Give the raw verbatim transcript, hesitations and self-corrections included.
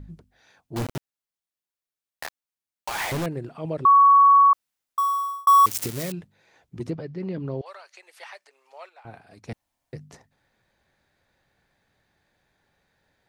واحيانا القمر اكتمال بتبقى الدنيا منوره كأن في حد مولع كاسات.